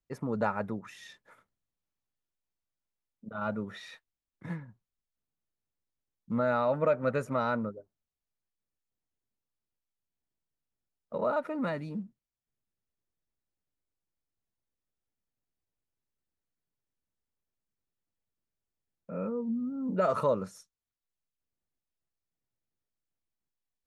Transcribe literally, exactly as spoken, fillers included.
اسمه دعدوش. دعدوش. ما عمرك ما تسمع عنه ده. هو فيلم قديم. أم، لا خالص.